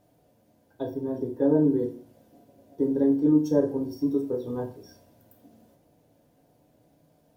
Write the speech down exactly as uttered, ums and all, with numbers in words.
Al final de cada nivel, tendrán que luchar con distintos personajes.